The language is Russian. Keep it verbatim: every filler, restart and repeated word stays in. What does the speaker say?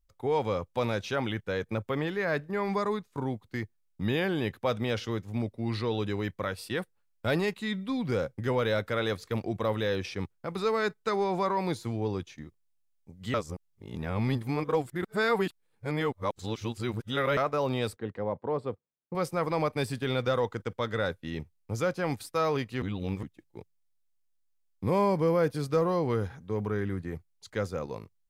Кова по ночам летает на помеле, а днем ворует фрукты. Мельник подмешивает в муку желудевый просев, а некий Дуда, говоря о королевском управляющем, обзывает того вором и сволочью. Я задал несколько вопросов, в основном относительно дорог и топографии. Затем встал и кивнул в утику. «Ну, бывайте здоровы, добрые люди», — сказал он.